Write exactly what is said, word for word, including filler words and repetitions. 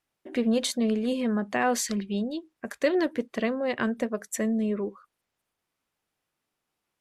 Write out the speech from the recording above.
Лідер Північної Ліги Матео Сальвіні активно підтримує антивакцинний рух.